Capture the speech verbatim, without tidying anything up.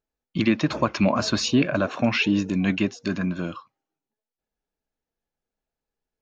Il est étroitement associé à la franchise des Nuggets de Denver.